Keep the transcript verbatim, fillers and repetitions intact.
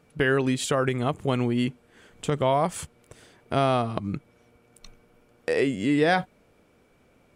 barely starting up when we took off. Um, yeah.